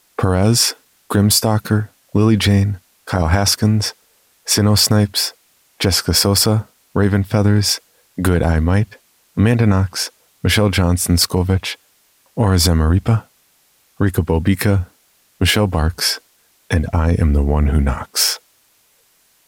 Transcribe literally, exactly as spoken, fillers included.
Perez, Grimstalker, Lily Jane, Kyle Haskins, Sino Snipes, Jessica Sosa, Raven Feathers, Good I Might, Amanda Knox, Michelle Johnson Skovich, Ora Zemaripa, Rika Bobika, Michelle Barks, and I Am the One Who Knocks.